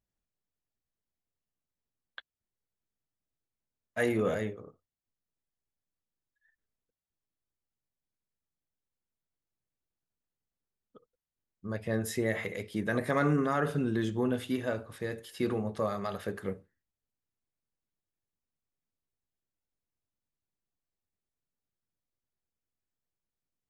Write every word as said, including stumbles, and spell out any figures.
ايوه ايوه. مكان سياحي اكيد، انا كمان عارف ان لشبونة فيها كافيهات كتير ومطاعم على فكرة.